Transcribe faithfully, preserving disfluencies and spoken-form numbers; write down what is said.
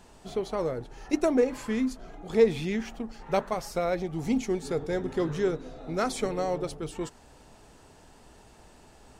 dos seus salários. E também fiz o registro da passagem do vinte e um de setembro, que é o Dia Nacional das Pessoas